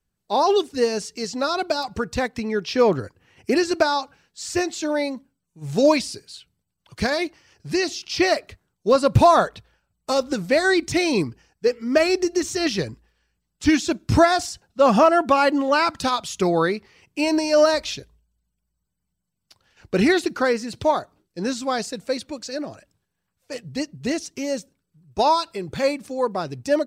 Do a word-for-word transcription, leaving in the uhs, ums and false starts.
All of this is not about protecting your children. It is about censoring voices, okay? This chick was a part of the very team that made the decision to suppress the Hunter Biden laptop story in the election. But here's the craziest part, and this is why I said Facebook's in on it. This is bought and paid for by the Democrats.